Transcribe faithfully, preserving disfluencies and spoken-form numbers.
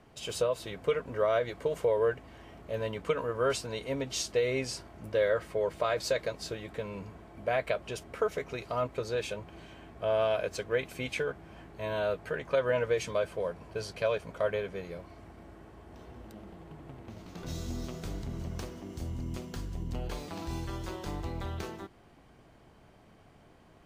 yourself. So you put it in drive, you pull forward, and then you put it in reverse, and the image stays there for five seconds, so you can back up just perfectly on position. Uh, it's a great feature and a pretty clever innovation by Ford. This is Kelly from Car Data Video.